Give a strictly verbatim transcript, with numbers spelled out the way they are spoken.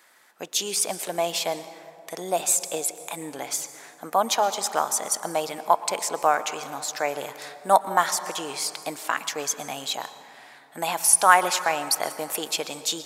Reduce inflammation. The list is endless. And Bond Charger's glasses are made in optics laboratories in Australia, not mass-produced in factories in Asia. And they have stylish frames that have been featured in G